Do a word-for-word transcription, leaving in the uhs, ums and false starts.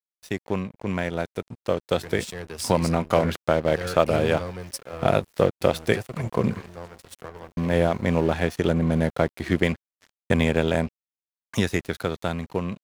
kun, kun meillä, että toivottavasti huomenna on kaunis päivä eikä sada ja ää, toivottavasti niin kun me ja minun läheisillä niin menee kaikki hyvin ja niin edelleen. Ja sitten jos katsotaan niin kun